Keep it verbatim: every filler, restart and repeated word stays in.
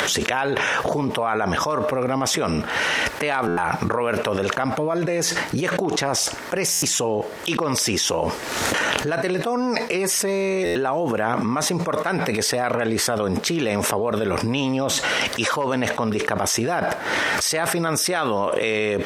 musical junto a la mejor programación. Te habla Roberto del Campo Valdés y escuchas Preciso y Conciso. La Teletón es eh, la obra más importante que se ha realizado en Chile en favor de los niños y jóvenes con discapacidad. Se ha financiado eh,